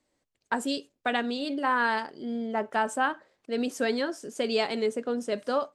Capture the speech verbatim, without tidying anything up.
Así, para mí la, la casa de mis sueños sería en ese concepto